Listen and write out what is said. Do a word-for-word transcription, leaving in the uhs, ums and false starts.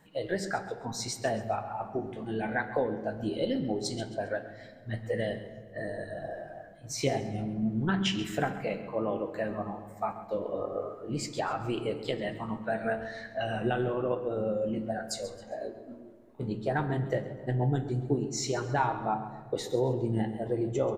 E il riscatto consisteva appunto nella raccolta di elemosine per mettere eh, insieme una cifra che coloro che avevano fatto eh, gli schiavi eh, chiedevano per eh, la loro eh, liberazione. Quindi chiaramente nel momento in cui si andava questo ordine religioso